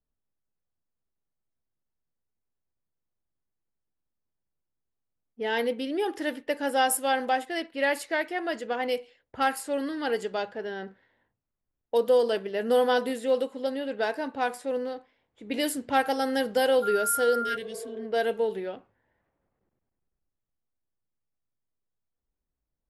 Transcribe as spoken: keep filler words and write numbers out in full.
Yani bilmiyorum, trafikte kazası var mı başka, da hep girer çıkarken mi acaba? Hani park sorunu mu var acaba kadının? O da olabilir. Normal düz yolda kullanıyordur belki ama park sorunu, biliyorsun park alanları dar oluyor. Sağında araba, solunda araba oluyor.